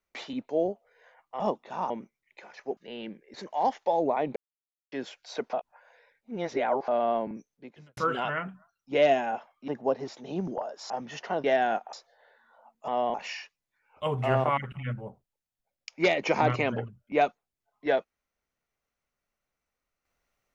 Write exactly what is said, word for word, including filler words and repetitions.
people. Oh, God. Um, gosh, what name? It's an off-ball linebacker. Is yes, yeah. Um, because first not, round. Yeah, like what his name was. I'm just trying to. Yeah. Uh, gosh. Oh, Jahad um, Campbell. Yeah, Jahad Campbell. Yep. Yep.